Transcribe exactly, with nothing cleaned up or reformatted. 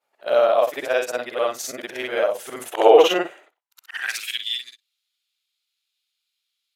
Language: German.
Äh, aufgeteilt sind die ganzen Betriebe auf fünf Branchen. Also für jeden